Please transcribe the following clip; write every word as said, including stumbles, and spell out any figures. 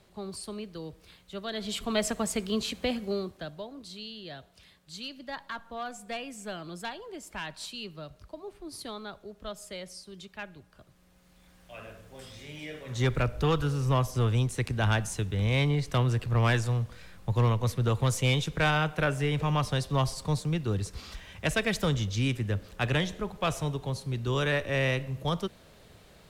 consumidor. Giovana, a gente começa com a seguinte pergunta. Bom dia. Dívida após dez anos, ainda está ativa? Como funciona o processo de caduca? Olha, bom dia, bom dia para todos os nossos ouvintes aqui da Rádio C B N. Estamos aqui para mais um, uma coluna Consumidor Consciente para trazer informações para os nossos consumidores. Essa questão de dívida, a grande preocupação do consumidor é, é enquanto